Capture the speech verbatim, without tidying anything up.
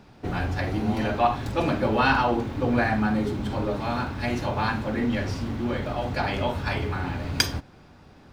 มาใช้ที่นี่แล้วก็ก็เหมือนกับว่าเอาโรงแรมมาในชุมชนแล้วก็ให้ชาวบ้านเขาได้มีอาชีพด้วยก็เอาไก่เอาไข่มาอะไร